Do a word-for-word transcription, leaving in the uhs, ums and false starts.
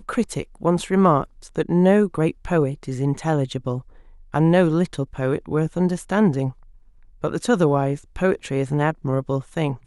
critic once remarked that no great poet is intelligible, and no little poet worth understanding, but that otherwise poetry is an admirable thing.